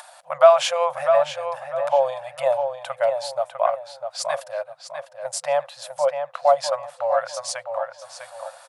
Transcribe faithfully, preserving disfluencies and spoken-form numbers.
When Balashov had ended, Napoleon again took out his snuff box, sniffed at it, and stamped his foot twice on the floor as a signal.